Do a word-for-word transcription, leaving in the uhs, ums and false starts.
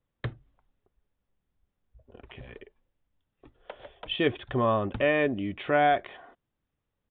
Okay. Shift Command N, new track.